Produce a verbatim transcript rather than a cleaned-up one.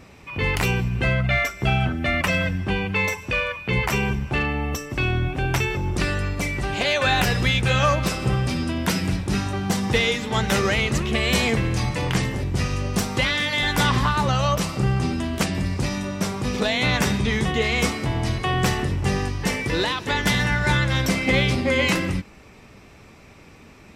Hey, where did we go? Days when the rains came down in the hollow, playing a new game, laughing and running, hey, hey.